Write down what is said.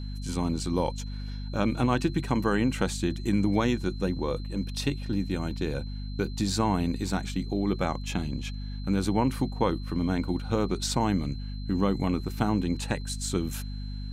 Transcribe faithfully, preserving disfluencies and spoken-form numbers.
designers a lot. Um, and I did become very interested in the way that they work, and particularly the idea that design is actually all about change. And there's a wonderful quote from a man called Herbert Simon, who wrote one of the founding texts of